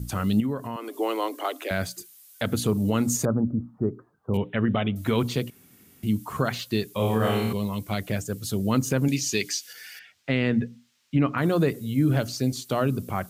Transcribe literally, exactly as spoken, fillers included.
time, and you were on the Going Long podcast, episode one seventy-six. So everybody go check it. You crushed it over on the Going Long podcast, episode one seventy-six. And, you know, I know that you have since started the podcast